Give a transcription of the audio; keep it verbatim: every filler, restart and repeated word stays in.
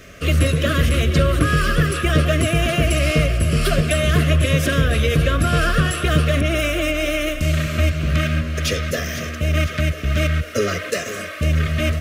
दिल का है जो हाल क्या कहे, हो गया है कैसा ये कमाल क्या कहे. Check that, I like that.